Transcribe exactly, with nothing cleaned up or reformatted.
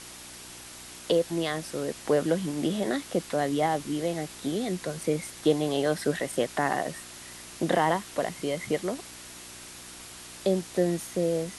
etnias o de pueblos indígenas que todavía viven aquí, entonces tienen ellos sus recetas raras, por así decirlo. Entonces